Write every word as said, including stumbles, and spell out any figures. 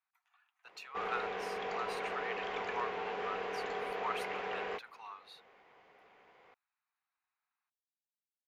The two events, less trade and more gold mines, forced the mint to close.